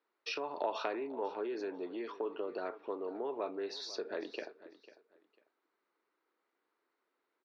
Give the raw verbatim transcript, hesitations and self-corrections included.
شاه آخرین ماه‌های زندگی خود را در پاناما و مصر سپری کرد.